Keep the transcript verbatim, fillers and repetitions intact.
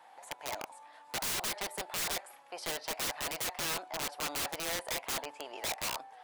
It's a panels. For all of our tips and products, be sure to check out Conde dot com and watch more of my videos at Conde T V dot com.